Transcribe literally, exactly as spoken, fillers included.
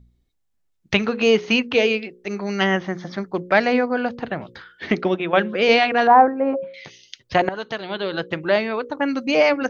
Tengo que decir que hay, tengo una sensación culpable yo con los terremotos. Como que igual es agradable. O sea, no los terremotos, los temblores, a mí me gusta cuando tiembla,